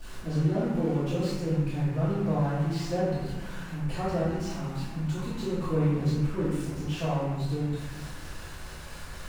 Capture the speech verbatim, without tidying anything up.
As a young boy, Justin came running by, and he stepped it and cut out its hat and took it to the Queen as a proof that the child was dead.